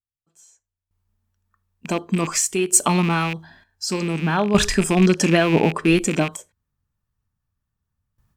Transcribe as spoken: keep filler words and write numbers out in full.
dat nog steeds allemaal zo normaal wordt gevonden, terwijl we ook weten dat